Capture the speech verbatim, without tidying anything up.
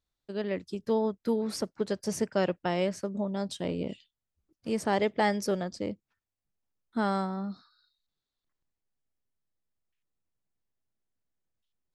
अगर लड़की तो तू सब कुछ अच्छे से कर पाए, सब होना चाहिए। ये सारे प्लान्स होना चाहिए। हाँ।